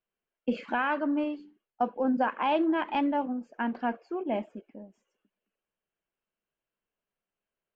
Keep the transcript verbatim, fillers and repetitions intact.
Ich frage mich, ob unser eigener Änderungsantrag zulässig ist.